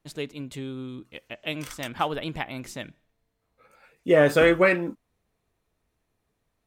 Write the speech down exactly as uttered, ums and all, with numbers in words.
translate into N X M? How would that impact N X M? Yeah, so when